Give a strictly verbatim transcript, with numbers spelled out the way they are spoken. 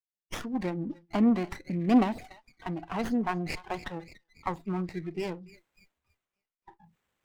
Zudem endet in Minas eine Eisenbahnstrecke aus Montevideo.